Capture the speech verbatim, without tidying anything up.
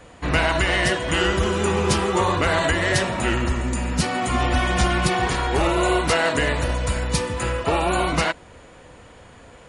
Mammy blue, oh mammy blue. Oh mammy, oh mammy.